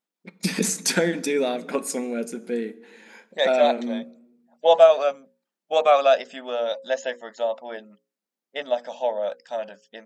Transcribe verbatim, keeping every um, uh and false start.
Just don't do that. I've got somewhere to be. Yeah, exactly. Um, what about um? What about like if you were, let's say for example, in in like a horror kind of in